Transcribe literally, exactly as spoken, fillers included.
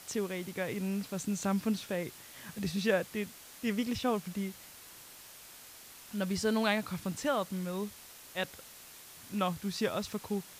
teoretiker inden for sådan samfundsfag. Og det synes jeg, det, det er virkelig sjovt, fordi når vi så nogle gange har konfronteret dem med, at når du siger også for